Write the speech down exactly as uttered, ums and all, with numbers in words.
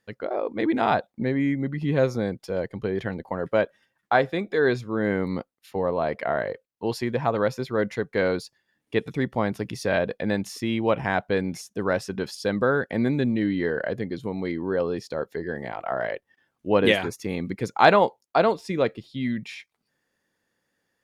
Like, oh, maybe not. Maybe maybe he hasn't uh, completely turned the corner. But I think there is room for like, all right, we'll see the, how the rest of this road trip goes. Get the three points, like you said, and then see what happens the rest of December. And then the new year, I think, is when we really start figuring out, all right, what is yeah. this team? Because I don't I don't see like a huge